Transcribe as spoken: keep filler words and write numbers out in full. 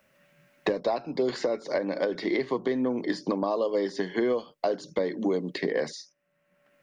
Der Datendurchsatz einer L T E-Verbindung ist normalerweise höher als bei U M T S.